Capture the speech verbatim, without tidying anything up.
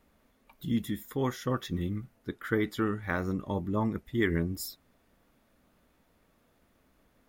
Due to foreshortening, the crater has an oblong appearance.